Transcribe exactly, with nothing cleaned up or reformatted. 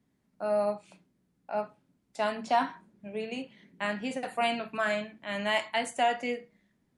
of of Chancha, really, and he's a friend of mine, and I, I started